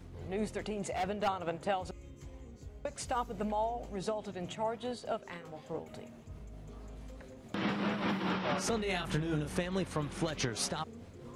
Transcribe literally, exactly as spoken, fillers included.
News thirteen's Evan Donovan tells us a quick stop at the mall resulted in charges of animal cruelty. Sunday afternoon, a family from Fletcher stopped